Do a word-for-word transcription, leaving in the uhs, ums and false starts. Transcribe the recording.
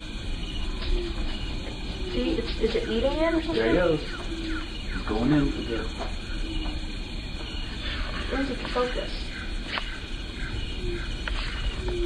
See, is, is it eating it or something? There he goes. He's going in for good. Where's the focus?